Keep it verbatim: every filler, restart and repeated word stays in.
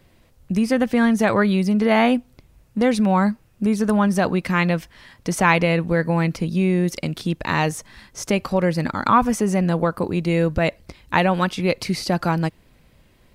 these are the feelings that we're using today. There's more. These are the ones that we kind of decided we're going to use and keep as stakeholders in our offices and the work that we do. But I don't want you to get too stuck on like,